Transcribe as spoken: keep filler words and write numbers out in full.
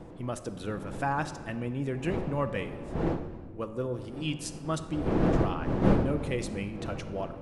He must observe a fast and may neither drink nor bathe. What little he eats must be dry, and in no case may he touch water.